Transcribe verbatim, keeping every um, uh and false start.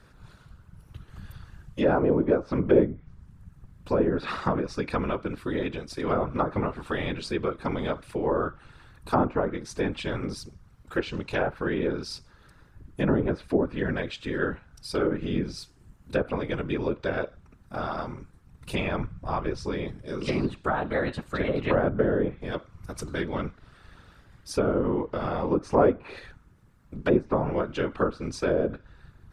Yeah, I mean, we've got some big players obviously coming up in free agency. Well, not coming up for free agency, but coming up for contract extensions. Christian McCaffrey is entering his fourth year next year, so he's definitely going to be looked at. Um, Cam, obviously, is James Bradbury's a free James agent. Bradbury, yep, that's a big one. So, uh, looks like, based on what Joe Person said,